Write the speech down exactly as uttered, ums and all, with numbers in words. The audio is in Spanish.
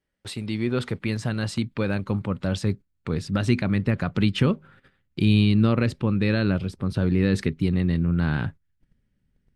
los individuos que piensan así puedan comportarse, pues básicamente a capricho y no responder a las responsabilidades que tienen en una,